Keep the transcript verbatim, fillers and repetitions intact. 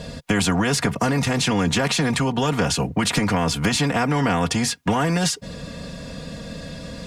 There's a risk of unintentional injection into a blood vessel, which can cause vision abnormalities, blindness,